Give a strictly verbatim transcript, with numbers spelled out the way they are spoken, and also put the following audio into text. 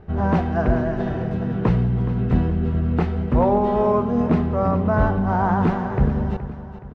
falling from my eyes.